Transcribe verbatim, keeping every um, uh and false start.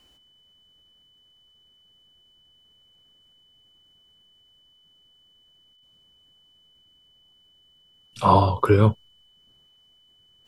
아, 그래요?